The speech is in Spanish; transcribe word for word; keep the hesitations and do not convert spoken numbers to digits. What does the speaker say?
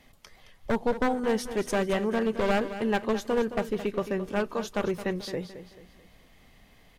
Ocupa una estrecha llanura litoral en la costa del Pacífico central costarricense.